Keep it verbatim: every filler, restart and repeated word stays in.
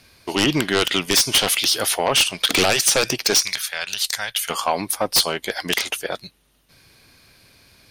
Asteroidengürtel wissenschaftlich erforscht und gleichzeitig dessen Gefährlichkeit für Raumfahrzeuge ermittelt werden.